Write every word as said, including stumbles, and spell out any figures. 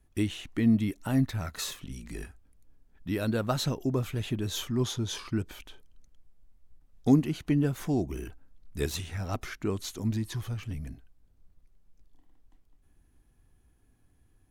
Ich bin die Eintagsfliege, die an der Wasseroberfläche des Flusses schlüpft. Und ich bin der Vogel, der sich herabstürzt, um sie zu verschlingen.